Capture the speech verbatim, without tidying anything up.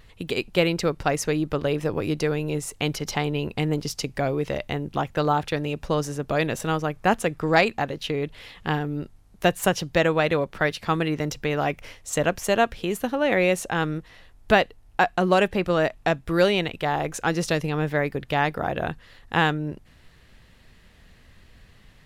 getting to a place where you believe that what you're doing is entertaining, and then just to go with it, and like the laughter and the applause is a bonus. And I was like, that's a great attitude. Um, that's such a better way to approach comedy than to be like, set up, set up, here's the hilarious. Um, but a, a lot of people are, are brilliant at gags. I just don't think I'm a very good gag writer. Um,